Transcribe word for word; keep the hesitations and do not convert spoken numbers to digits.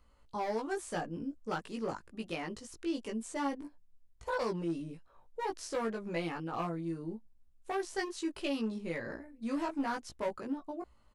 All of a sudden, Lucky Luck began to speak and said, "Tell me, what sort of man are you? For since you came here, you have not spoken a word."